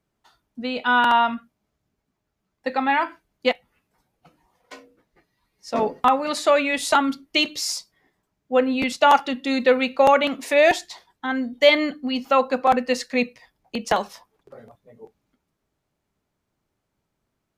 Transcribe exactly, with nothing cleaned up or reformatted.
the um, the camera. Yeah. So I will show you some tips when you start to do the recording first, and then we talk about the script itself.